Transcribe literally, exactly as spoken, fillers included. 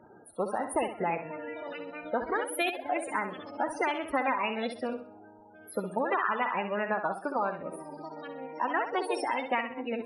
Es muss ein Zelt bleiben. Doch nun seht euch an, was für eine tolle Einrichtung zum Wohle aller Einwohner daraus geworden ist. Erlaubt mich nicht allen Danken,